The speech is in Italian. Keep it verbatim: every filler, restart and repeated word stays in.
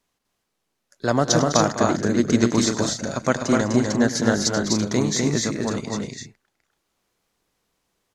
La maggior parte dei brevetti depositati appartiene a multinazionali statunitensi e giapponesi.